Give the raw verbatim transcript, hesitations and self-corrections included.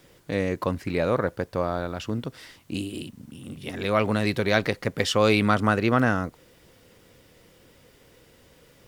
eh, conciliador respecto al asunto. Y, y ya leo alguna editorial que es que P S O E y Más Madrid van a